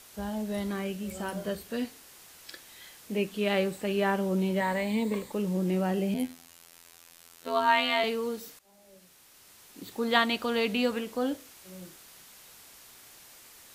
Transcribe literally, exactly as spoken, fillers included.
सारा बहन आएगी सात दस पे। देखिए आयुष तैयार होने जा रहे हैं, बिल्कुल होने वाले हैं। तो हाय आयुष, स्कूल जाने को रेडी हो बिल्कुल?